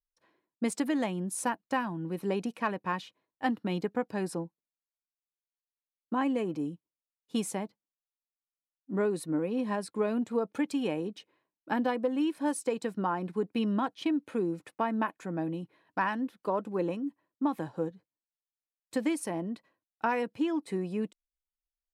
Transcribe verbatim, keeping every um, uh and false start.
Mister Verlaine sat down with Lady Calipash and made a proposal. "My lady," he said, "Rosemary has grown to a pretty age, and I believe her state of mind would be much improved by matrimony and, God willing, motherhood. To this end, I appeal to you